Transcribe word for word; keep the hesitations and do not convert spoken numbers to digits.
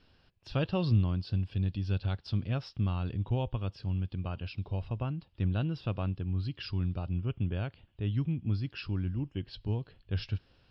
zweitausendneunzehn findet dieser Tag zum ersten Mal in Kooperation mit dem Badischen Chorverband, dem Landesverband der Musikschulen Baden-Württemberg, der Jugendmusikschule Ludwigsburg, der Stiftung